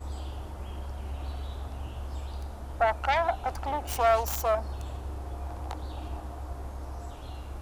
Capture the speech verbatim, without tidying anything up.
Пока отключайся.